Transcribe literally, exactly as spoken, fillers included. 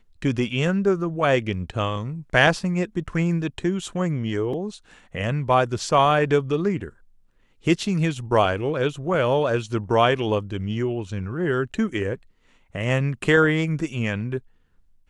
to the end of the wagon tongue, passing it between the two swing mules and by the side of the leader, hitching his bridle as well as the bridle of the mules in rear to it, and carrying the end